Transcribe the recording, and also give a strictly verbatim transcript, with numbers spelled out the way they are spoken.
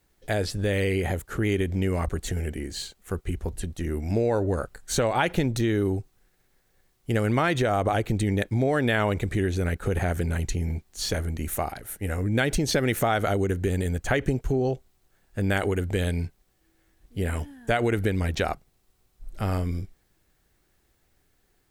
as they have created new opportunities for people to do more work. So I can do, you know, in my job, I can do more now in computers than I could have in nineteen seventy-five. You know, in nineteen seventy-five, I would have been in the typing pool, and that would have been, you know, that would have been my job. Um,